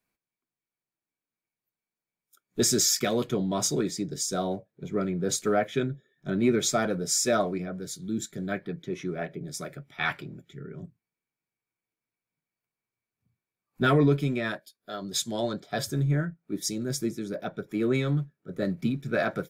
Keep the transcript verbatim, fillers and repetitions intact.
This is skeletal muscle. You see the cell is running this direction. And on either side of the cell, we have this loose connective tissue acting as like a packing material. Now we're looking at um, the small intestine here. We've seen this. There's the epithelium, but then deep to the epith